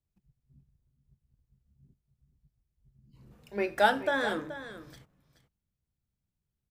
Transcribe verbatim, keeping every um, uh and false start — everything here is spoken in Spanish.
Me encanta. Me encanta.